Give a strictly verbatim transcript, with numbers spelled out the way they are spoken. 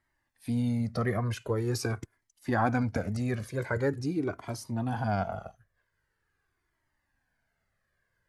في طريقة مش كويسة، في عدم تقدير، في الحاجات دي لا، حاسس ان انا